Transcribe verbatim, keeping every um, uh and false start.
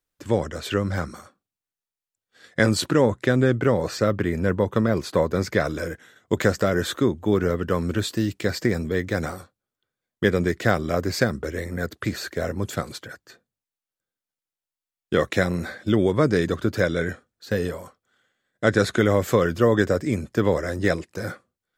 ett vardagsrum hemma. En sprakande brasa brinner bakom eldstadens galler och kastar skuggor över de rustika stenväggarna, medan det kalla decemberregnet piskar mot fönstret. Jag kan lova dig, doktor Teller, säger jag, att jag skulle ha föredragit att inte vara en hjälte,